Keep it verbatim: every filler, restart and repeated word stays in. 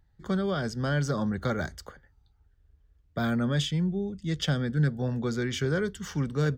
کنه و از مرز آمریکا رد کنه. برنامه‌ش این بود یه چمدون بمب‌گذاری شده رو تو فرودگاه